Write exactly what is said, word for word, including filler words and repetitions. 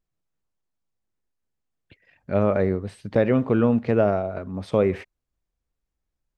اه ايوه، بس تقريبا كلهم كده مصايف.